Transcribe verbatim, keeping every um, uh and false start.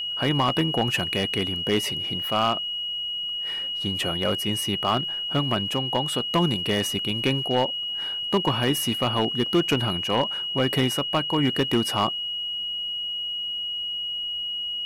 喺馬丁廣場嘅紀念碑前獻花。現場有展示板向民眾講述當年嘅事件經過。當局喺事發後亦都進行咗為期十八個月嘅調查。